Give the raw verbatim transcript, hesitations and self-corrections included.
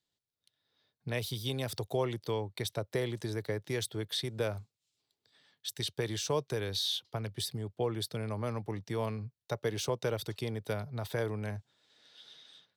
να έχει γίνει αυτοκόλλητο και στα τέλη της δεκαετίας του εξήντα στις περισσότερες πανεπιστημίου πόλεις των Ηνωμένων Πολιτειών τα περισσότερα αυτοκίνητα να φέρουν